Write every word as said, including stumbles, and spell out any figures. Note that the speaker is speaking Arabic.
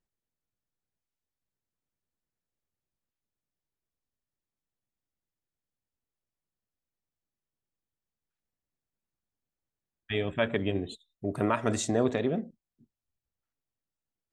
ايوه فاكر جنش، وكان مع احمد الشناوي تقريبا.